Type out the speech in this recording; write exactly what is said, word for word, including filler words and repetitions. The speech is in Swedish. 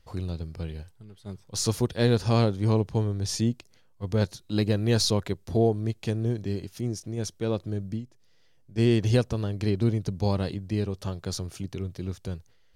skillnaden börjar. hundra procent. Och så fort Elliot hör att vi håller på med musik och börjat lägga ner saker på micken nu, det finns nedspelat med beat, det är en helt annan grej. Då är det inte bara idéer och tankar som flyter runt i luften.